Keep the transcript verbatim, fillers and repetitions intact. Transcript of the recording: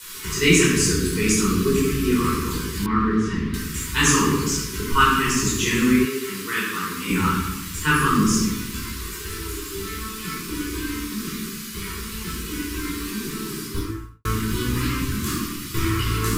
Today's episode is based on the Wikipedia article, Margaret Thing. As always, the podcast is generated and read by A I. Have fun listening.